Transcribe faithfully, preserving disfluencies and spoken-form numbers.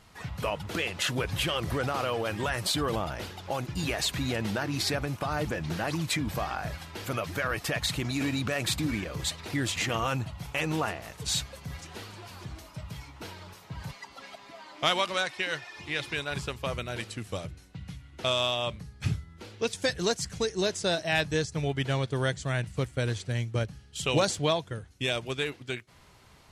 The Bench with John Granato and Lance Zierlein on E S P N ninety-seven point five and ninety-two point five. From the Veritex Community Bank Studios, here's John and Lance. All right, welcome back here, E S P N ninety-seven point five and ninety-two point five. Um, let's fit, let's cl- let's uh, add this, then we'll be done with the Rex Ryan foot fetish thing. But so, Wes Welker, yeah, well, they they